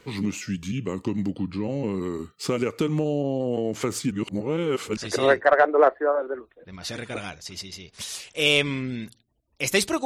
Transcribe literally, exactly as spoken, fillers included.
Je me suis dit, ben, comme beaucoup de gens, euh, ça a l'air tellement fácil. Sí, sí. Recargando la ciudad desde Luque. Demasiado recargar, sí, sí, sí. Eh, ¿Estáis preocupados?